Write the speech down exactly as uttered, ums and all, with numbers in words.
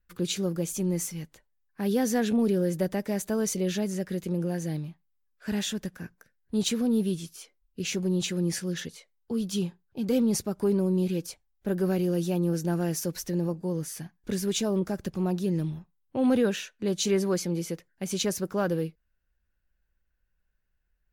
включила в гостиной свет. А я зажмурилась, да так и осталась лежать с закрытыми глазами. Хорошо-то как. Ничего не видеть, еще бы ничего не слышать. «Уйди и дай мне спокойно умереть», — проговорила я, не узнавая собственного голоса. Прозвучал он как-то по-могильному. «Умрешь лет через восемьдесят, а сейчас выкладывай».